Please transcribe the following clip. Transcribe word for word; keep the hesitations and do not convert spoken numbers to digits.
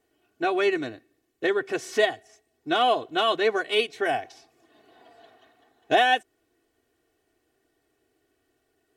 No, wait a minute. They were cassettes. No, no, they were eight tracks. That's